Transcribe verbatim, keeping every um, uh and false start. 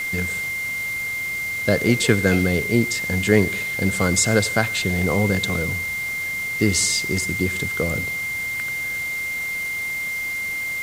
that each of them may eat and drink and find satisfaction in all their toil. This is the gift of God.